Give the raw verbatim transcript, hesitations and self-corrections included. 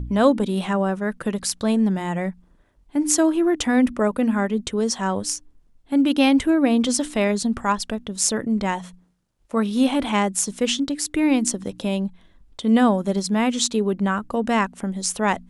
Nobody, however, could explain the matter, and so he returned broken-hearted to his house, and began to arrange his affairs in prospect of certain death, for he had had sufficient experience of the king to know that his majesty would not go back from his threat.